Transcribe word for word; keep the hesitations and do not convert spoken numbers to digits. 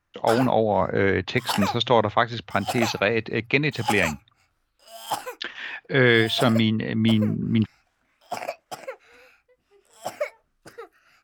ovenover øh, teksten, så står der faktisk parentes ret øh, genetablering. Øh, så min, min, min